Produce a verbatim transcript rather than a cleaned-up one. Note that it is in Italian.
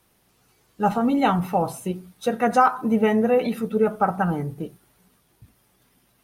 La famiglia Anfossi cerca già di vendere i futuri appartamenti.